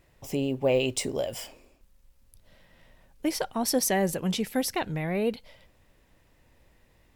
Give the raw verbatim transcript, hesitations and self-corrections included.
healthy way to live. Lisa also says that when she first got married,